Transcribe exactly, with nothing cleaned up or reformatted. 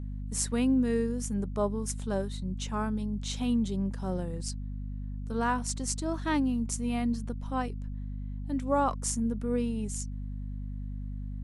The swing moves and the bubbles float in charming, changing colours. The last is still hanging to the end of the pipe and rocks in the breeze.